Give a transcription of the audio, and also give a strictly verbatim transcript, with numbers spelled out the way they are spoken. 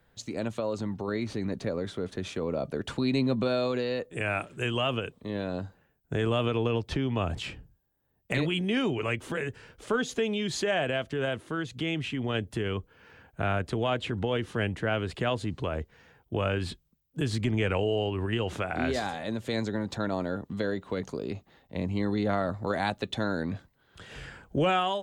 The N F L is embracing that Taylor Swift has showed up. They're tweeting about it. Yeah, they love it. Yeah. They love it a little too much. And it, we knew, like, for, first thing you said after that first game she went to, uh, to watch her boyfriend, Travis Kelce, play, was, this is going to get old real fast. Yeah, and the fans are going to turn on her very quickly. And here we are. We're at the turn. Well,